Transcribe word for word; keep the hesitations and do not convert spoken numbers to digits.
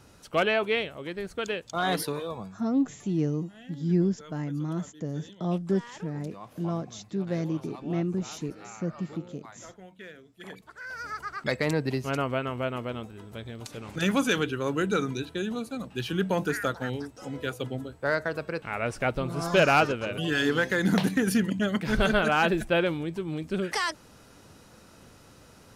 Escolhe aí alguém. Alguém tem que escolher. Ah, é, sou eu, mano. Hung seal used by masters of the tribe lodged to validate membership certificates. Vai cair no Driz. Vai não, vai não, vai não, vai não, Driz. Vai cair você não. Nem você, Vadir, pelo amor de Deus, não deixa cair você não. Deixa o Lipão testar como, como que é essa bomba aí. Pega a carta preta. Caralho, os caras tão desesperados, velho. E aí vai cair no Driz mesmo. Caralho, esse cara é muito, muito...